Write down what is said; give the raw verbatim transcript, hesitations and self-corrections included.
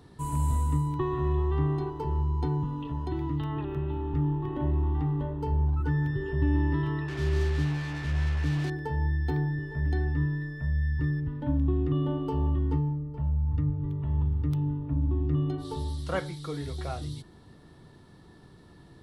Tre piccoli locali